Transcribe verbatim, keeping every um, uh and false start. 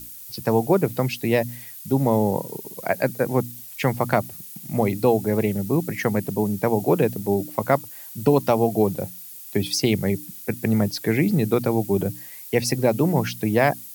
того года в том, что я думал, это, вот в чем факап мой долгое время был, причем это был не того года, это был факап до того года, то есть всей моей предпринимательской жизни до того года. Я всегда думал, что я